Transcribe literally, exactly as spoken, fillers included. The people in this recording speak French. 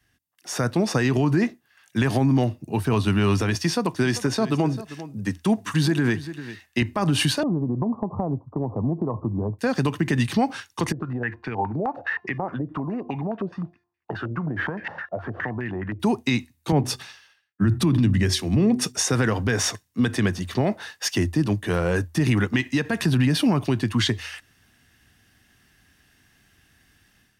ça a tendance à éroder les rendements offerts aux, aux investisseurs. Donc les investisseurs, les investisseurs demandent, demandent des taux plus élevés. plus élevés. Et par-dessus ça, vous avez des banques centrales qui commencent à monter leurs taux directeurs. Et donc mécaniquement, quand les taux directeurs augmentent, eh ben, les taux longs augmentent aussi. Et ce double effet a fait flamber les, les taux. Et quand le taux d'une obligation monte, sa valeur baisse mathématiquement, ce qui a été donc euh, terrible. Mais il n'y a pas que les obligations hein, qui ont été touchées.